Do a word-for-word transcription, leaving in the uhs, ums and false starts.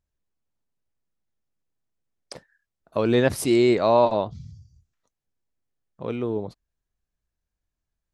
اقول لنفسي ايه؟ اه اقول له